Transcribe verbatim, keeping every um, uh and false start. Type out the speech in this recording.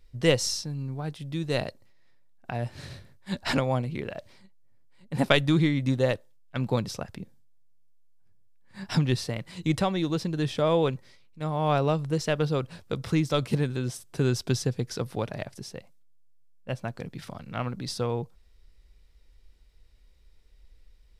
this and why'd you do that? I I don't want to hear that. And if I do hear you do that, I'm going to slap you. I'm just saying. You can tell me you listen to the show and, you know, oh, I love this episode, but please don't get into this, to the specifics of what I have to say. That's not going to be fun. I'm going to be so